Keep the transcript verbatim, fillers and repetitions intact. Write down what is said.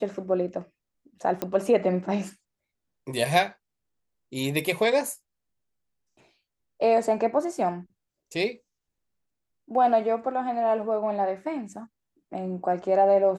que el futbolito. O sea, el fútbol siete en mi país. Ya. ¿Y de qué juegas? Eh, o sea, ¿en qué posición? Sí. Bueno, yo por lo general juego en la defensa, en cualquiera de los